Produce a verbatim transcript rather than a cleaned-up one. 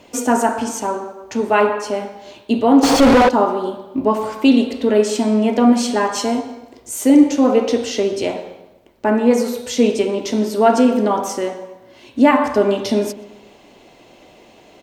zapisał: czuwajcie i bądźcie gotowi, bo w chwili, której się nie domyślacie, Syn Człowieczy przyjdzie. Pan Jezus przyjdzie niczym złodziej w nocy. Jak to niczym